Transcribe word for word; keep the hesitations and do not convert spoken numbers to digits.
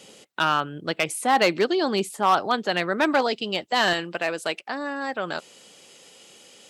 Um, like I said, I really only saw it once, and I remember liking it then, but I was like, "Uh, I don't know."